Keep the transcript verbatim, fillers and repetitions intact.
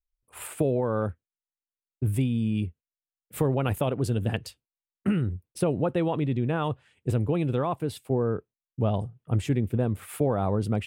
for the for when I thought it was an event. So what they want me to do now is I'm going into their office for, well, I'm shooting for them for four hours. I'm actually